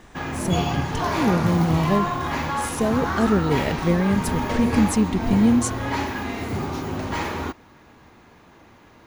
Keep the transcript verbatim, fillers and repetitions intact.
So entirely novel, so utterly at variance with preconceived opinions,